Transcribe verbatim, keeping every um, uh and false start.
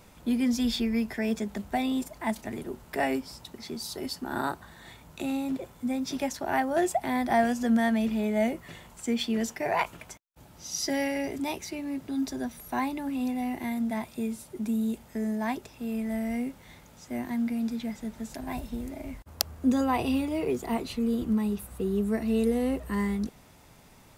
You can see she recreated the bunnies as the little ghost, which is so smart. And then she guessed what I was, and I was the mermaid halo, so she was correct. So next we moved on to the final halo, and that is the light halo. So I'm going to dress up as the light halo. The light halo is actually my favourite halo, and